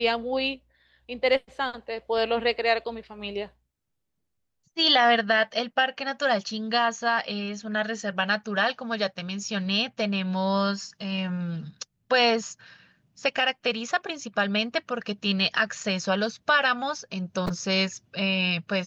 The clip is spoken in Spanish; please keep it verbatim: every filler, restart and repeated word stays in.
sería muy interesante poderlo recrear con mi familia. Sí, la verdad, el Parque Natural Chingaza es una reserva natural, como ya te mencioné. Tenemos, em, pues, se caracteriza principalmente porque tiene acceso a los páramos, entonces, eh, pues,